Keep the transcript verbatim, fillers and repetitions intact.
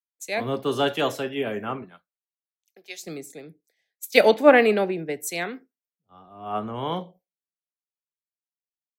veciach. Ono to zatiaľ sedí aj na mňa. Tiež si myslím. Ste otvorení novým veciam? Áno.